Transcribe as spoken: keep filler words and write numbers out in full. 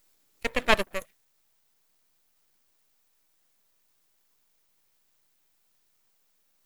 ¿Qué te parece?